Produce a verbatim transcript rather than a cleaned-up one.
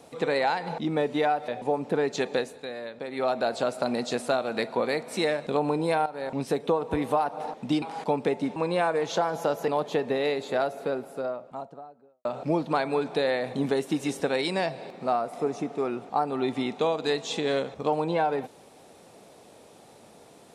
trei ani. Imediat vom trece peste perioada aceasta necesară de corecție. România are un sector privat din competitiv. România are șansa să în O C D E și astfel să atragă mult mai multe investiții străine la sfârșitul anului viitor. Deci România are